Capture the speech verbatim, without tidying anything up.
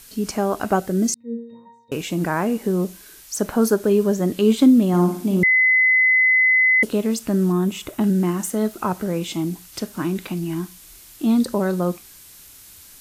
detail about the mystery gas station guy who supposedly was an Asian male named. Investigators then launched a massive operation to find Kenya and or locate.